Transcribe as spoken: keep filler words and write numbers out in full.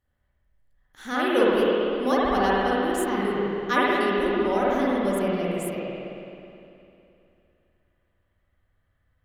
হাই ৰবি, মই ফলাফলবোৰ চালো আৰু সেইবোৰ বৰ ভাল হ'ব যেন লাগিছে।